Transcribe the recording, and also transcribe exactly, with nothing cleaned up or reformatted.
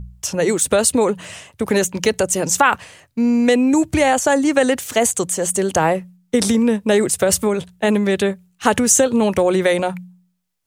naivt spørgsmål. Du kan næsten gætte dig til hans svar. Men nu bliver jeg så alligevel lidt fristet til at stille dig et lignende naivt spørgsmål, Anne-Mette. Har du selv nogle dårlige vaner?